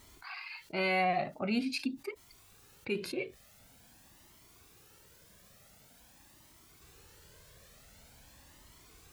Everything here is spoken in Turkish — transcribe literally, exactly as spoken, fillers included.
Ee, oraya hiç gittin peki?